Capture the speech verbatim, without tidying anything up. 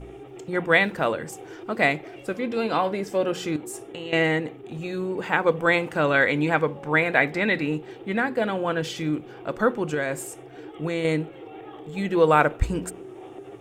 Your brand colors. Okay, so if you're doing all these photo shoots and you have a brand color and you have a brand identity, you're not going to want to shoot a purple dress when you do a lot of pinks